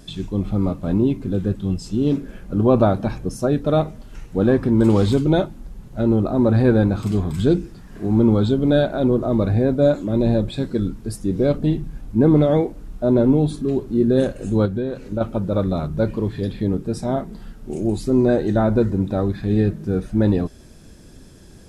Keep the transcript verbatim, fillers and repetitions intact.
باش يكون فما بانيك لدى التونسيين، الوضع تحت السيطرة، ولكن من واجبنا أن الأمر هذا ناخذوه بجد، ومن واجبنا أن الأمر هذا معناها بشكل استباقي نمنع أن نوصلوا إلى الوباء لا قدر الله. تذكروا في ألفين وتسعة وصلنا إلى عدد متاع وفيات ثمانية